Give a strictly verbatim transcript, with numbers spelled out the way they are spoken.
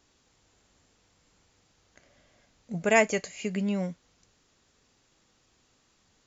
убрать эту фигню